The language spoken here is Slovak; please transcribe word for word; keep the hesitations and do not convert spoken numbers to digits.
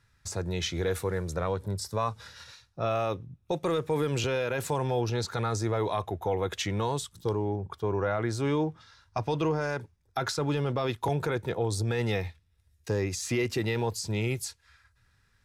zásadnejších reforiem zdravotníctva. Poprvé poviem, že reformou už dneska nazývajú akúkoľvek činnosť, ktorú, ktorú realizujú. A po druhé, ak sa budeme baviť konkrétne o zmene tej siete nemocníc,